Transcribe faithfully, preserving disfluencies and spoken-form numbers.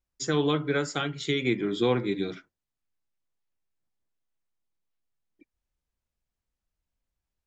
olarak biraz sanki şey geliyor, zor geliyor.